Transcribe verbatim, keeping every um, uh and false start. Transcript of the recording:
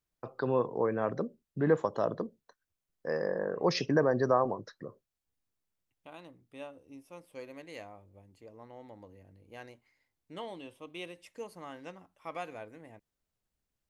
hakkımı oynardım. Blöf atardım. Ee, O şekilde bence daha mantıklı. Yani biraz insan söylemeli ya, bence yalan olmamalı yani. Yani ne oluyorsa bir yere çıkıyorsan aniden ha- haber ver değil mi yani?